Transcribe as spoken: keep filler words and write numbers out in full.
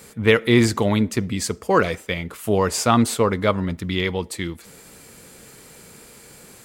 there is going to be support, I think, for some sort of government to be able to